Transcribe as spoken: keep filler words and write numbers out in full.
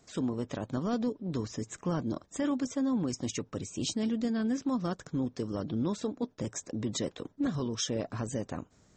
Суму витрат на владу досить складно. Це робиться навмисно, щоб пересічна людина не змогла ткнути владу носом у текст бюджету, наголошує газета.